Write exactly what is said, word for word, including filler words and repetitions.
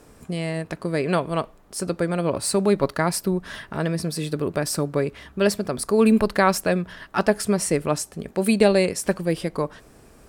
takovej, no ono se to pojmenovalo souboj podcastů, ale nemyslím si, že to byl úplně souboj. Byli jsme tam s Koulím podcastem a tak jsme si vlastně povídali z takových jako